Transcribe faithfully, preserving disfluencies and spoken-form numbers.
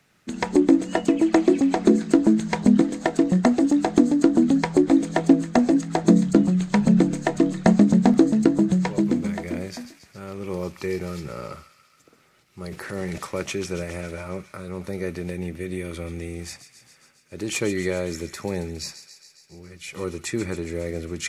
Update on uh, my current clutches that I have out. I don't think I did any videos on these. I did show you guys the twins, which or the two-headed dragons, which